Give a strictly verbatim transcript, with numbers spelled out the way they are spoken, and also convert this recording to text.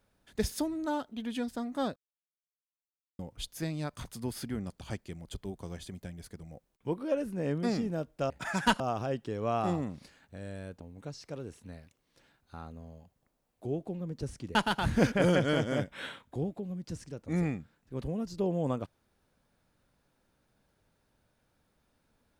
でそんなリルジュンさんが出演や活動するようになった背景もちょっとお伺いしてみたいんですけども。僕がですね エムシー になった、うん、背景は、うん、えー、と昔からですねあの合コンがめっちゃ好きで合コンがめっちゃ好きだったんですよ、うん、でも友達ともうなんか